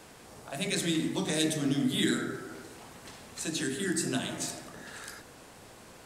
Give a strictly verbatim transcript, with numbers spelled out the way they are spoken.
I think as we look ahead to a new year, since you're here tonight,